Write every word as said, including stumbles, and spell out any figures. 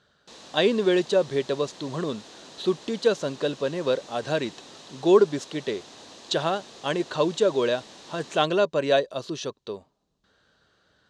ऐनवेळच्या भेटवस्तू म्हणून सुट्टीच्या संकल्पनेवर आधारित गोड बिस्किटे, चहा आणि खाऊच्या गोळ्या हा चांगला पर्याय असू शकतो.